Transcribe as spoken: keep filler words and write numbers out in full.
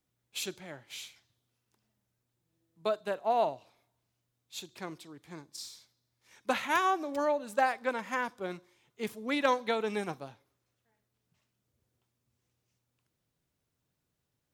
should perish, but that all should come to repentance. But how in the world is that going to happen if we don't go to Nineveh?